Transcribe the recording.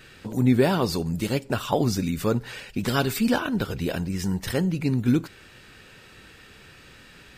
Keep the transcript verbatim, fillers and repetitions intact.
Universum direkt nach Hause liefern, wie gerade viele andere, die an diesen trendigen Glück